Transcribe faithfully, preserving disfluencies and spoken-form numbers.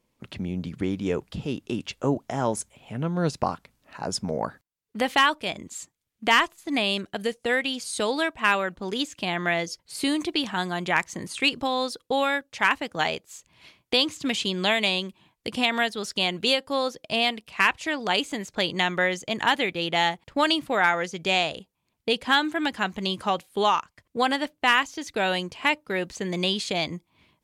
Community Radio K H O L's Hannah Mersbach has more. The Falcons. That's the name of the thirty solar-powered police cameras soon to be hung on Jackson street poles or traffic lights. Thanks to machine learning, the cameras will scan vehicles and capture license plate numbers and other data twenty-four hours a day. They come from a company called Flock, one of the fastest-growing tech groups in the nation.